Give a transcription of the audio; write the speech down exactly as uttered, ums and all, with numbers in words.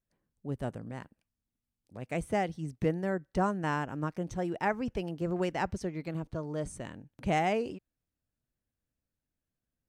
with other men. Like I said, he's been there, done that. I'm not going to tell you everything and give away the episode. You're going to have to listen, okay?